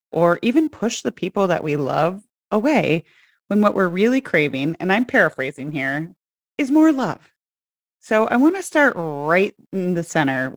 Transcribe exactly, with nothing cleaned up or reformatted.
or even push the people that we love away when what we're really craving, and I'm paraphrasing here, is more love. So I want to start right in the center